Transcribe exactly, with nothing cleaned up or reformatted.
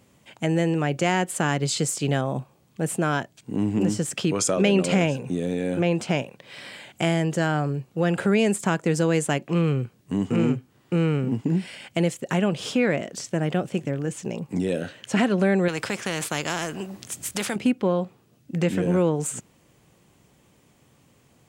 And then my dad's side is just, you know, let's not, mm-hmm. let's just keep, maintain, yeah, yeah. maintain. And um, when Koreans talk, there's always like, mm, mm-hmm. mm, mm. Mm-hmm. And if I don't hear it, then I don't think they're listening. Yeah. So I had to learn really quickly. It's like, uh, it's different people, different yeah. rules.